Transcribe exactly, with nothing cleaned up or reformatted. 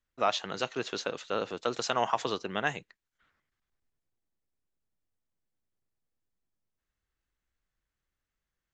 عشان ذاكرت في س- في في ثالثه ثانوي وحفظت المناهج.